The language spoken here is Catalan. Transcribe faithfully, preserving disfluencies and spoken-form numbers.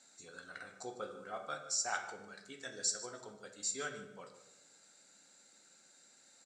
La Recopa d'Europa s'ha convertit en la segona competició en import.